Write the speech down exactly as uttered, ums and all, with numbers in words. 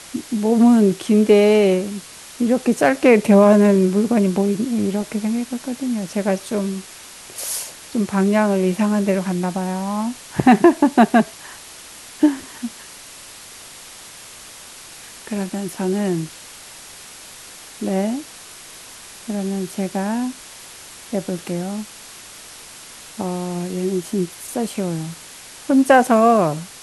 몸은 긴데 이렇게 짧게 대화하는 물건이 뭐 있- 이렇게 생각했거든요. 제가 좀, 좀 방향을 이상한 데로 갔나 봐요. 그러면 저는, 네, 그러면 제가 해볼게요. 어, 얘는 진짜 쉬워요. 혼자서